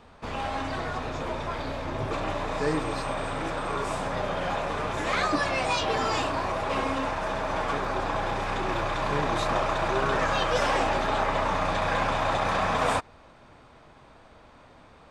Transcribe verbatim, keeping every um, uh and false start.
Davis. Now what are they doing? Davis stopped. What are they doing?